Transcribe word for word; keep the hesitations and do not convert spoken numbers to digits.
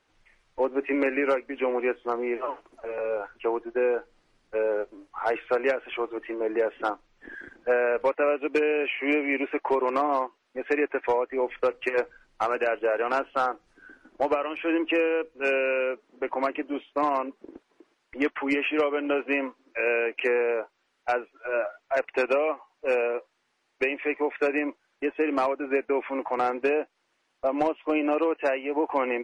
عضو تیم ملی راگبی جمهوری اسلامی ایران که حدود هشت سالی هستش عضو تیم ملی هستم. با توجه به شیوع ویروس کرونا یه سری اتفاقاتی افتاد که همه در جریان هستن. ما بران شدیم که به کمک دوستان یه پویشی را بندازیم که از ابتدا به این فکر افتادیم یه سری مواد ضد عفونی کننده و ماسک و اینا رو تهیه بکنیم